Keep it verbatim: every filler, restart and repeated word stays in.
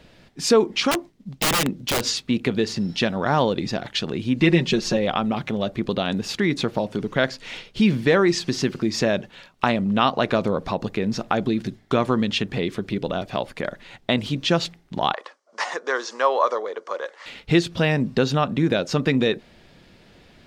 So Trump didn't just speak of this in generalities, actually. He didn't just say, I'm not going to let people die in the streets or fall through the cracks. He very specifically said, I am not like other Republicans. I believe the government should pay for people to have health care. And he just lied. There's no other way to put it. His plan does not do that, something that